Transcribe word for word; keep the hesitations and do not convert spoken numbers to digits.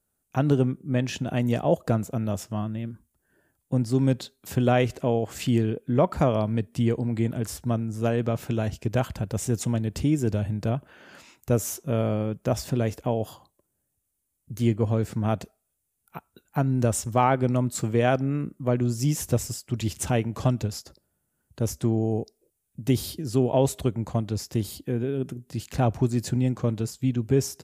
andere Menschen einen ja auch ganz anders wahrnehmen und somit vielleicht auch viel lockerer mit dir umgehen, als man selber vielleicht gedacht hat. Das ist jetzt so meine These dahinter, dass äh, das vielleicht auch dir geholfen hat, anders wahrgenommen zu werden, weil du siehst, dass es, du dich zeigen konntest, dass du dich so ausdrücken konntest, dich, äh, dich klar positionieren konntest, wie du bist